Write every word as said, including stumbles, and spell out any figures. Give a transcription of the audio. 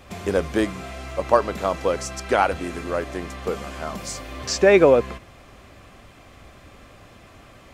in a big apartment complex, it's got to be the right thing to put in a house. Stego